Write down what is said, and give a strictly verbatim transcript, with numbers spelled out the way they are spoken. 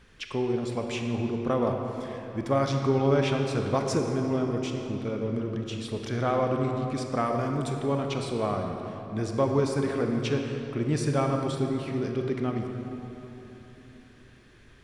Jen slabší nohu doprava. Vytváří gólové šance dvacet v minulém ročníku, to je velmi dobrý číslo. Přihrává do nich díky správnému citu a načasování. Nezbavuje se rychle míče, klidně si dá na poslední chvíli dotyk navíc.